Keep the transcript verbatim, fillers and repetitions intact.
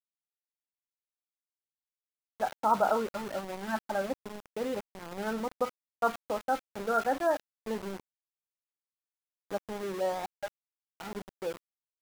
لا صعبة قوي قوي قوي يعني. انا الحلويات بالنسبة لي لكن يعني انا المطبخ طبخ وطبخ اللي هو غدا لذيذ، لكن ال- عندي بالذات